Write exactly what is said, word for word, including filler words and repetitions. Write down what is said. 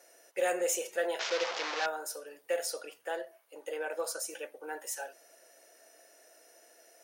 Grandes y extrañas flores temblaban sobre el terso cristal entre verdosas y repugnantes alas.